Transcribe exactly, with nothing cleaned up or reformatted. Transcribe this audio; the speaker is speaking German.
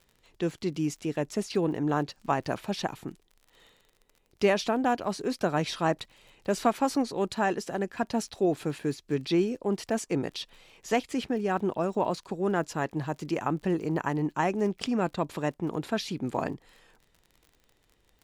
dürfte dies die Rezession im Land weiter verschärfen. Der Standard aus Österreich schreibt, das Verfassungsurteil ist eine Katastrophe fürs Budget und das Image. sechzig Milliarden Euro aus Corona-Zeiten hatte die Ampel in einen eigenen Klimatopf retten und verschieben wollen.